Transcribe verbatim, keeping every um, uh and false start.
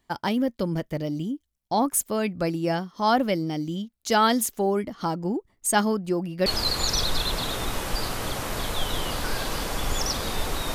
ಐವತ್ತೊಂಬತ್ತರಲ್ಲಿ Oxford ಬಳಿಯ ಹಾರ್ವೆಲ್‌ನಲ್ಲಿ Charles Ford ಹಾಗೂ ಸಹೋದ್ಯೋಗಿಗಳು